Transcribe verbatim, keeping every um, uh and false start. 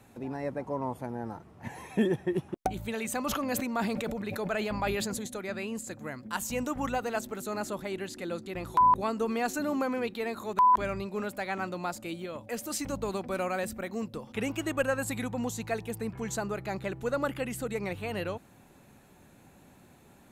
A ti nadie te conoce, nena. Y finalizamos con esta imagen que publicó Brian Myers en su historia de Instagram, haciendo burla de las personas o haters que los quieren joder. Cuando me hacen un meme me quieren joder, pero ninguno está ganando más que yo. Esto ha sido todo, pero ahora les pregunto, ¿creen que de verdad ese grupo musical que está impulsando Arcángel pueda marcar historia en el género?